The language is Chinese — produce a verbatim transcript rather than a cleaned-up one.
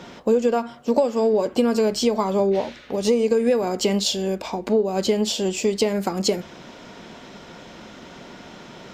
我就觉得如果说我定了这个计划，说我我这一个月我要坚持跑步，我要坚持去健身房减